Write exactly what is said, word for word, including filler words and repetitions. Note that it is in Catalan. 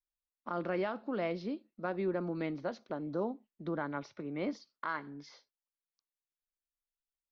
El Reial Col·legi va viure moments d'esplendor durant els primers anys.